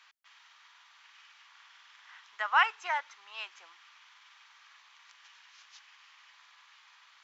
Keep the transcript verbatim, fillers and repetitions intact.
Давайте отметим.